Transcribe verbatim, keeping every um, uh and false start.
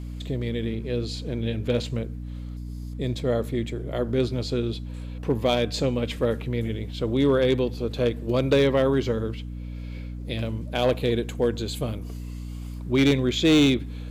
community is an investment into our future. Our businesses provide so much for our community. So we were able to take one day of our reserves and allocate it towards this fund. We didn't receive